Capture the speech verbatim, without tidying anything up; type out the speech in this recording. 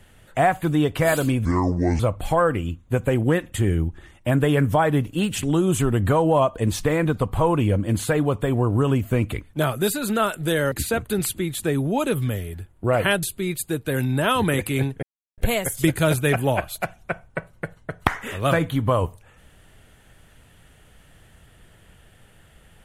After the Academy, there was a party that they went to, and they invited each loser to go up and stand at the podium and say what they were really thinking. Now, this is not their acceptance speech they would have made, right. had speech that they're now making pissed because they've lost. Thank it. you both.